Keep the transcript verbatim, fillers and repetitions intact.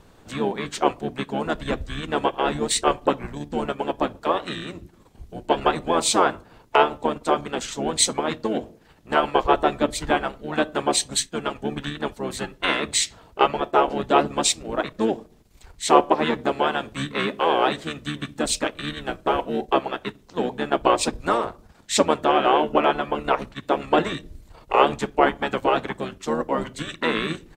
D O H ang publiko na tiyakin na maayos ang pagluto ng mga pagkain upang maiwasan ang kontaminasyon sa mga ito. Nang makatanggap sila ng ulat na mas gusto ng bumili ng frozen eggs ang mga tao dahil mas mura ito. Sa pahayag naman ng B A I, hindi ligtas kainin ng tao ang mga itlog na nabasag na. Samantala, wala namang nakikitang mali ang Department of Agriculture or D A